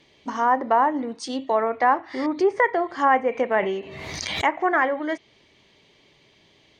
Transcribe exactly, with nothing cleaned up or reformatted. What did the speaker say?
ভাত বা লুচি, পরোটা, রুটির সাথেও খাওয়া যেতে পারে। এখন আলুগুলো